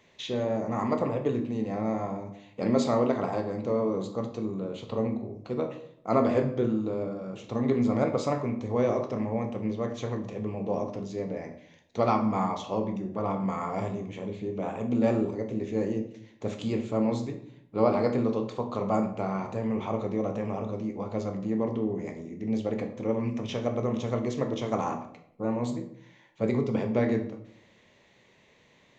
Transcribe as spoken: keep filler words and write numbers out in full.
ش أنا عامةً باحب الاتنين، يعني أنا يعني مثلًا هاقول لك على حاجة، أنت ذكرت الشطرنج وكده، أنا باحب الشطرنج من زمان، بس أنا كنت هواية أكتر ما هو أنت بالنسبة لك أنت شكلك بتحب الموضوع أكتر زيادة يعني، كنت بالعب مع أصحابي وبالعب مع أهلي ومش عارف إيه، باحب اللي هي الحاجات اللي فيها إيه، تفكير فاهم قصدي؟ اللي هو الحاجات اللي تقعد تفكر بقى أنت هتعمل الحركة دي والّا هتعمل الحركة دي وهكذا، دي برضه يعني دي بالنسبة لي كانت رياضة إن أنت بتشغّل بدل ما تشغّل جسمك بتشغّل عقلك، فاهم قصدي؟ فدي كنت باحبها جدًا.